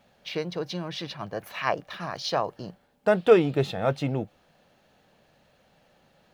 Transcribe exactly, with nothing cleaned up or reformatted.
全球金融市场的踩踏效应。但对一个想要进入